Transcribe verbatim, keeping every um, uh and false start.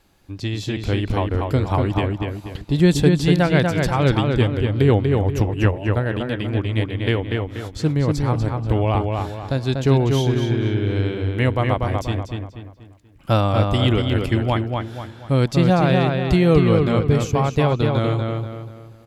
成绩是可以跑得更好一点。的确，成绩大概只差了零点零六秒左右，大概零点零五、零点零六秒是没有差很多啦。但是就是没有办法排进呃第一轮的 Q 一。呃，接下来第二轮呢被刷掉的呢，